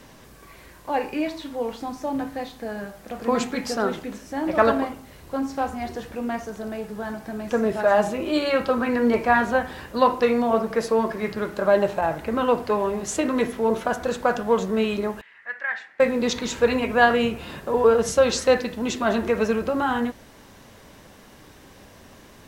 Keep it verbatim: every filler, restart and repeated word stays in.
Olha, estes bolos são só na festa propriamente do Espírito Santo? Aquela... Ou também, quando se fazem estas promessas a meio do ano, também, também se fazem? Também fazem. E eu também, na minha casa, logo tenho modo que eu sou uma criatura que trabalha na fábrica, mas logo estou, sendo o meu forno, faço três, quatro bolos de milho, atrás pego em dois quilos de farinha, que dá ali seis, sete, oito bolos, mas a gente quer fazer o tamanho.